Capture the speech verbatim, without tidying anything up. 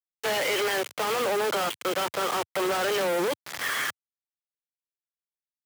və Ermənistanın onun qarşısında atan addımları nə olub?